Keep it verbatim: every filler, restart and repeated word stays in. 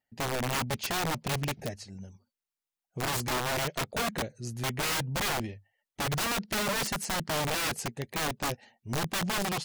этого необычайно привлекательным. В разговоре Акулька сдвигает брови, когда вот переносится и появляется какая-то не по возрасту